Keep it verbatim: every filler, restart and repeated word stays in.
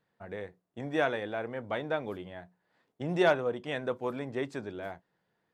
அடே இந்தியாவில் எல்லாருமே பயந்தாங்கொழிங்க. இந்தியா அது வரைக்கும் எந்த பொருளையும் ஜெயிச்சதில்லை.